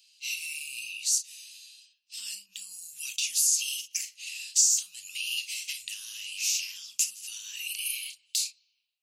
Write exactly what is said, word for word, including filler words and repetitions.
Haze, I know what you seek. Summon me, and I shall provide it.